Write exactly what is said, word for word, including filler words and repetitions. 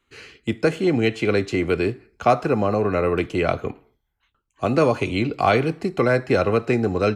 இத்தகைய முயற்சிகளை செய்வது காத்திரமான ஒரு நடவடிக்கையாகும். அந்த வகையில் ஆயிரத்தி தொள்ளாயிரத்தி அறுபத்தைந்து முதல்